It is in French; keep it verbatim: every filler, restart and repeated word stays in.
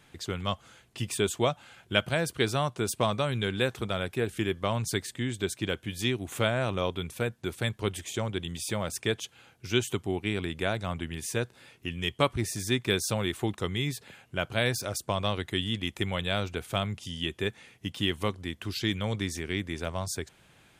sexuellement qui que ce soit. La presse présente cependant une lettre dans laquelle Philip Bond s'excuse de ce qu'il a pu dire ou faire lors d'une fête de fin de production de l'émission à sketch Juste pour rire les gags en deux mille sept. Il n'est pas précisé quelles sont les fautes commises. La presse a cependant recueilli les témoignages de femmes qui y étaient et qui évoquent des touchés non désirés, des avances sexuelles.